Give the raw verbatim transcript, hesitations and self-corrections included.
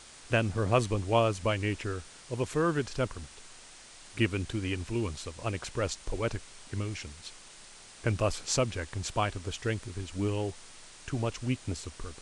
Then her husband was, by nature, of a fervid temperament, given to the influence of unexpressed poetic emotions, and thus subject, in spite of the strength of his will, to much weakness of purpose.